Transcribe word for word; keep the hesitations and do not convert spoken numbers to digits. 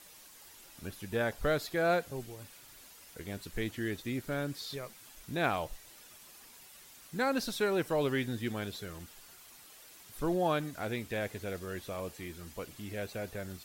Mister Dak Prescott. Oh, boy. Against the Patriots defense. Yep. Now, not necessarily for all the reasons you might assume. For one, I think Dak has had a very solid season, but he has had tendencies